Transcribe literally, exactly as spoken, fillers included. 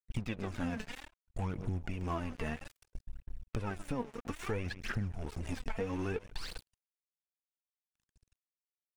He did not add, or it will be my death, but I felt that the phrase trembled on his pale lips.